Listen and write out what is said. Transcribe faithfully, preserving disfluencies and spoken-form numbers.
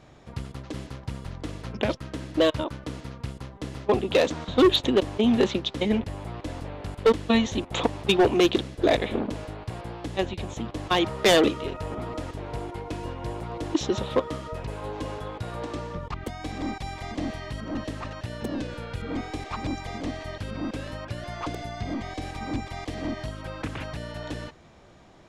About now. I want to get as close to the flames as you can. Otherwise, you probably won't make it up the ladder. As you can see, I barely did. This is a fun.